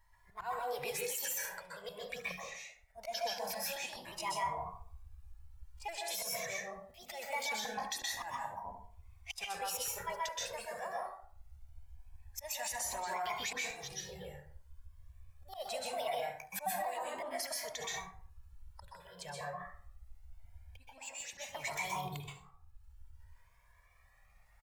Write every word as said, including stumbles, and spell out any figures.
Мало небесный список, не пикаешь. Deszcz to zasłyszy i widziało. Cześć, Zbyszku. Witaj w naszym szlaku. Chciałbyś spróbować czegoś nowego? Zastosowałem jakiś uśmiesznie. Nie, dziękuję. Wolę będę zasłyczyć. Odpowiedziała. Pikuś uśmiechnął się tajemniczo.